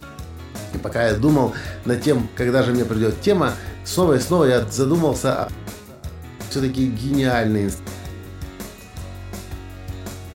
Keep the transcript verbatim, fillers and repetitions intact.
И пока я думал над тем, когда же мне придет тема, снова и снова я задумался, все-таки гениальный инструмент.